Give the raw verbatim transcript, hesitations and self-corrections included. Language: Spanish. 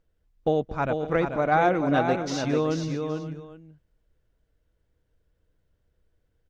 o para preparar una lección